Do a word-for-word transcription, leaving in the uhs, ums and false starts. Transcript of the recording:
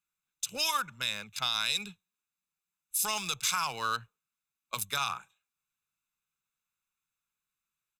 toward mankind from the power of God.